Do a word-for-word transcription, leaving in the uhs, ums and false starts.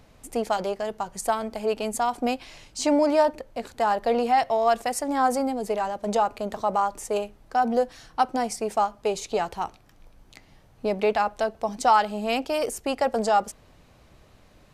इस्तीफ़ा देकर पाकिस्तान तहरीक इंसाफ में शमूलियत इख्तियार कर ली है और फैसल न्याज़ी ने वज़ीर आला पंजाब के इंतखाबात से कबल अपना इस्तीफ़ा पेश किया था। ये अपडेट आप तक पहुँचा रहे हैं कि स्पीकर पंजाब